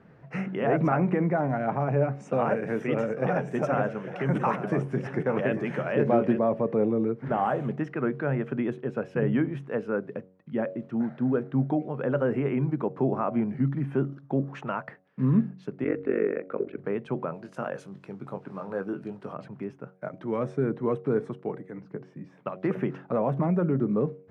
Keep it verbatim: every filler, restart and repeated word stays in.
Ja, det er ikke mange genganger, jeg har her. Så, nej, fedt. Så, ja, det tager jeg som et kæmpe nej, det, det skal jeg ja, det gør jeg. Det er bare, det er bare for at drille lidt. Nej, men det skal du ikke gøre her, fordi altså, seriøst, altså, at jeg, du, du, er, du er god. Allerede her, inden vi går på, har vi en hyggelig, fed, god snak. Mm. Så det at uh, komme tilbage to gange, det tager jeg som et kæmpe kompliment, når jeg ved, hvem du har som gæster. Ja, du er også, du er også blevet efterspurgt igen, skal det siges. Nå, det er fedt. Og der er også mange, der lyttede med.